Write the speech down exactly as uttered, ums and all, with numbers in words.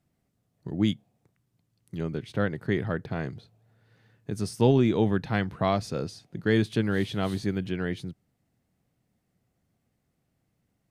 or weak. You know, they're starting to create hard times. It's a slowly over time process. The greatest generation, obviously, in the generations